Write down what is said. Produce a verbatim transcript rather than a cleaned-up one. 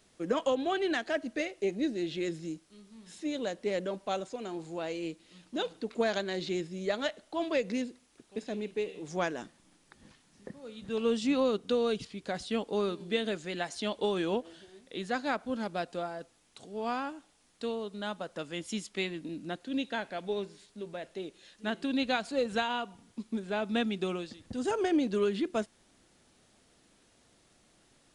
Donc, au monde, il n'y a qu'à l'église de Jésus mm-hmm. sur la terre, donc par son envoyé. Mm-hmm. Donc, tu crois en Jésus. Il y a comme l'église, voilà. Idéologie, auto explication, bien révélation, oyo. Ils ont pour abattoir trois, to na bata vingt-six pe na tunika kabo lubate. Na tunika so ils ont même idéologie. Tout ça même idéologie parce